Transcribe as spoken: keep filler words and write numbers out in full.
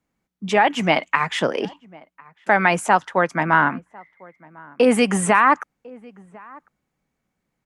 judgment, actually, from myself towards my mom is exactly